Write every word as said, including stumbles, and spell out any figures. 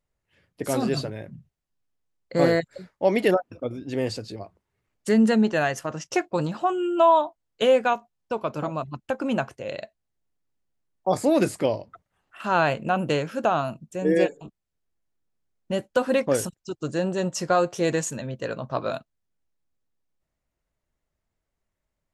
って感そうなの。じでしたね。はい。えーあ、見てないですか、地面師たちは。全然見てないです。私結構日本の映画とかドラマ全く見なくて。あ、そうですか。はい。なんで普段全然、えーネットフリックスはい。もちょっと全然違う系ですね、見てるの多分。